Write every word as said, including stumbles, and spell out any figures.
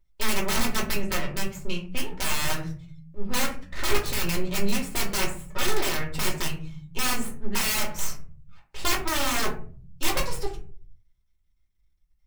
And one of the things that it makes me think of with coaching, and, and you said this earlier, Tracy, is that people, even just a